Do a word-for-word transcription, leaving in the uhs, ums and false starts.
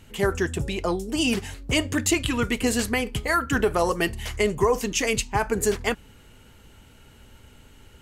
character to be a lead, in particular because his main character development and growth and change happens in